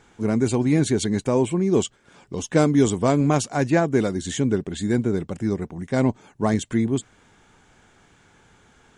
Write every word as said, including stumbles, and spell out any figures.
grandes audiencias en Estados Unidos. Los cambios van más allá de la decisión del presidente del Partido Republicano, Reince Priebus,